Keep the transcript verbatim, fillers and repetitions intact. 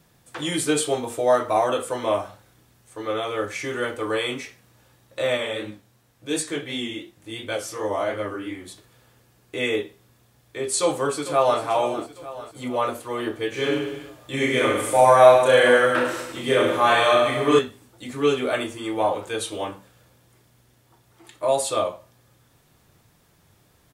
used this one before. I borrowed it from a from another shooter at the range, and this could be the best thrower I've ever used. It it's so versatile on how you want to throw your pigeon. You can get them far out there, you get them high up. You can really you can really do anything you want with this one. Also,